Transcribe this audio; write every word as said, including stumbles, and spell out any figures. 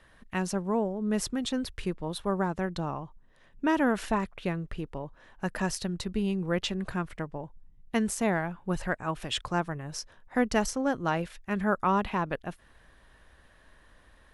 As a rule, Miss Minchin's pupils were rather dull, matter-of-fact young people, accustomed to being rich and comfortable, and Sarah, with her elfish cleverness, her desolate life, and her odd habit of